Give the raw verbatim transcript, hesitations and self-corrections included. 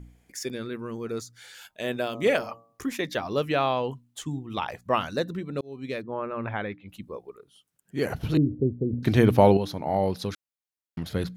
sitting in the living room with us. And um, yeah, appreciate y'all. Love y'all to life. Brian, let the people know what we got going on and how they can keep up with us. Yeah, please, please, please continue to follow us on all social media, Facebook,